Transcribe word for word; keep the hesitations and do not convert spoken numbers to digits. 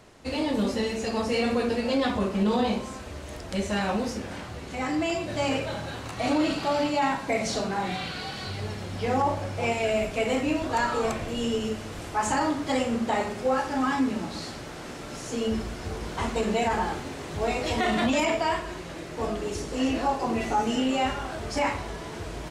Puertorriqueños no se, se consideran puertorriqueñas porque no es esa música. Realmente es una historia personal. Yo eh, quedé viuda y, y pasaron treinta y cuatro años sin atender a nadie. Fue con mis nietas, con mis hijos, con mi familia. O sea,